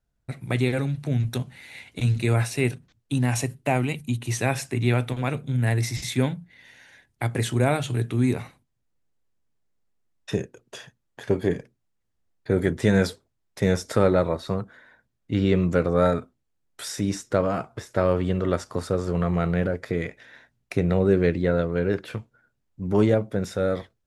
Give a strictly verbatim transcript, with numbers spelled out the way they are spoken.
va a llegar a un punto en que va a ser inaceptable y quizás te lleva a tomar una decisión apresurada sobre tu vida. Sí, creo que, creo que tienes, tienes toda la razón. Y en verdad, sí estaba, estaba viendo las cosas de una manera que, que no debería de haber hecho. Voy a pensar.